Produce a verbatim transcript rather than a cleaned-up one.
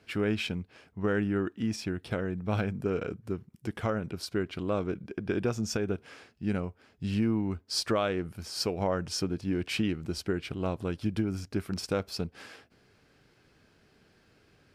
situation where you're easier carried by the the, the current of spiritual love. It, it, it doesn't say that, you know, you strive so hard so that you achieve the spiritual love. Like, you do these different steps, and